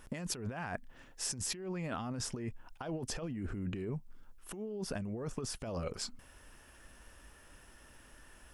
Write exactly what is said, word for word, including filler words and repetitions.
Answer that. Sincerely and honestly, I will tell you who do. Fools and worthless fellows.